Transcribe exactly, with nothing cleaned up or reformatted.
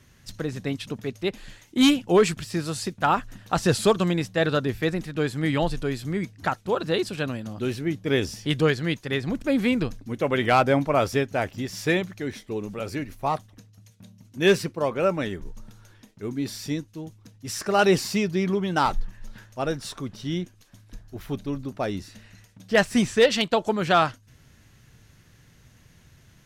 ex-presidente do P T, e hoje preciso citar, assessor do Ministério da Defesa entre dois mil e onze e dois mil e quatorze, é isso, Genuíno? dois mil e treze. E dois mil e treze, muito bem-vindo. Muito obrigado, é um prazer estar aqui sempre que eu estou no Brasil, de fato. Nesse programa, Igor, eu me sinto esclarecido e iluminado para discutir o futuro do país. Que assim seja, então, como eu já